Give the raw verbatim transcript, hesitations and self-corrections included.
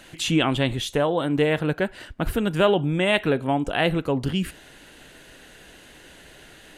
zie aan zijn gestel en dergelijke. Maar ik vind het wel opmerkelijk, want eigenlijk al drie